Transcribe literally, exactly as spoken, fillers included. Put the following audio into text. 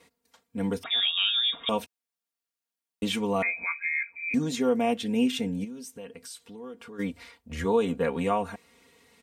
Number three, visualize. Use your imagination. Use that exploratory joy that we all have.